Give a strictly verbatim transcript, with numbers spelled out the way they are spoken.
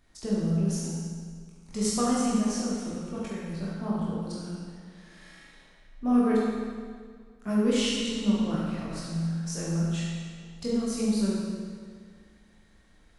Still unlistening, despising herself for the fluttering of her heart all the time. Margaret, I wish you did not like Helston so much. Did not seem so